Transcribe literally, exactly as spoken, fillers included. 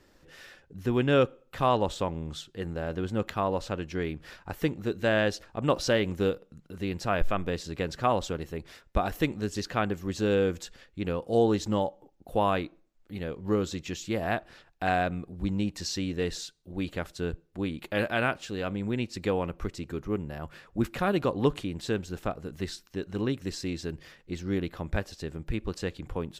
There were no Carlos songs in there. There was no Carlos Had a Dream. I think that there's... I'm not saying that the entire fan base is against Carlos or anything, but I think there's this kind of reserved, you know, all is not quite, you know, rosy just yet. Um, we need to see this week after week. And, and actually, I mean, we need to go on a pretty good run now. We've kind of got lucky in terms of the fact that this the, the league this season is really competitive and people are taking points